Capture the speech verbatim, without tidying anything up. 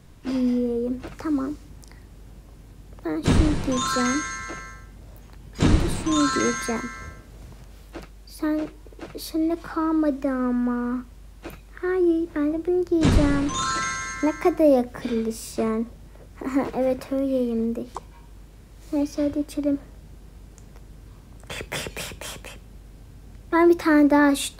giyeyim. Tamam. Ben şunu giyeceğim. Ben de şunu giyeceğim. Sen, şimdi kalmadı ama. Hayır, ben de bunu giyeceğim. Ne kadar akıllısın. Evet, öyleyimdir. Neyse, hadi içelim. Ben bir tane daha